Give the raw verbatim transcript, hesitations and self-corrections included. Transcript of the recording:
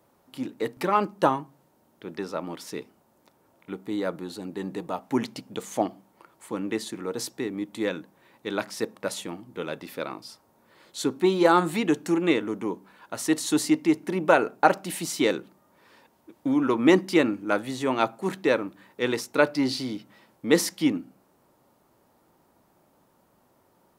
qu'il est grand temps de désamorcer. Le pays a besoin d'un débat politique de fond fondé sur le respect mutuel et l'acceptation de la différence. Ce pays a envie de tourner le dos à cette société tribale artificielle où le maintien, la vision à court terme et les stratégies mesquines